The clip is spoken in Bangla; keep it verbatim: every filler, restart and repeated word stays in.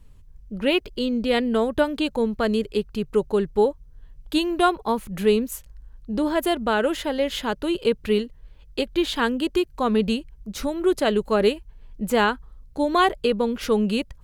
গ্রেট ইন্ডিয়ান নৌটঙ্কি কোম্পানির একটি প্রকল্প, কিংডম অফ ড্রিমস, দুহাজার বারো সালের সাতই এপ্রিল একটি সাঙ্গীতিক কমেডি ঝুম্রু চালু করে, যা কুমার এবং সঙ্গীত।